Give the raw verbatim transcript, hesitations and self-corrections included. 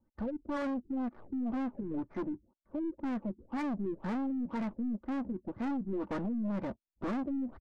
東京に新ベースに移り、せんきゅうひゃくさんじゅうさんねんからせんきゅうひゃくさんじゅうごねんまで、電電